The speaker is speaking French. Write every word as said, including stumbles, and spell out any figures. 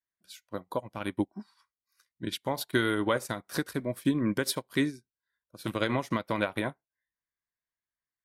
je pourrais encore en parler beaucoup. Mais je pense que ouais, c'est un très très bon film, une belle surprise, parce que vraiment je m'attendais à rien.